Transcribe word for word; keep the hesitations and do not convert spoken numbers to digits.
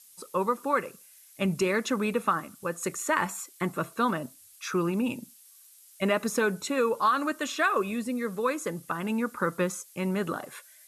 over forty and dare to redefine what success and fulfillment truly mean. In episode two, on with the show, using your voice and finding your purpose in midlife.